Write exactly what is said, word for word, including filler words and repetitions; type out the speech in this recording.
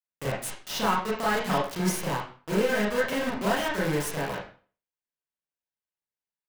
Yes, Shopify help you sell wherever and whatever you're selling.